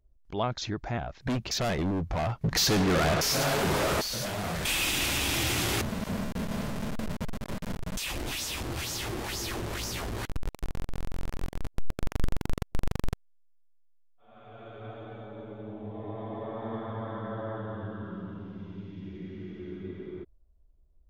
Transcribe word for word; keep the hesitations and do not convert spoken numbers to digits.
blocks your path. Bixayupa, Xiliras.